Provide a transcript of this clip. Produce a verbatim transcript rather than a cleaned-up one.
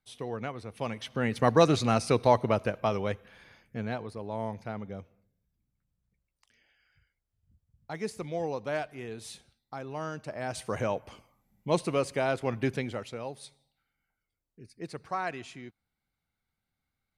store, and that was a fun experience. My brothers and I still talk about that, by the way, and that was a long time ago. I guess the moral of that is I learned to ask for help. Most of us guys want to do things ourselves. It's, it's a pride issue.